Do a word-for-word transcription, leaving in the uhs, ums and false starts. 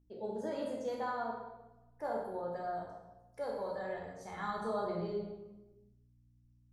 我不是一直接到各国的各国的人想要做履历